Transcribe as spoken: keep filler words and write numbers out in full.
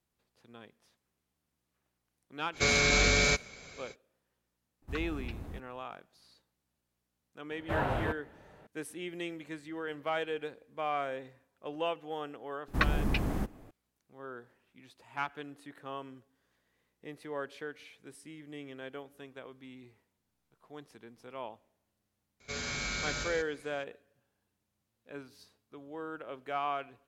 tonight. Not just tonight, but daily in our lives. Now maybe you're here this evening because you were invited by a loved one or a friend, or you just happened to come into our church this evening, and I don't think that would be a coincidence at all. My prayer is that as the Word of God